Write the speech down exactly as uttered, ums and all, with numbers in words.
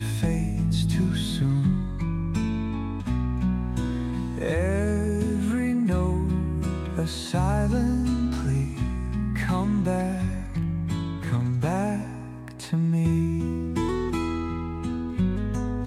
fades too soon. Every note a silent plea. Come back, come back to me.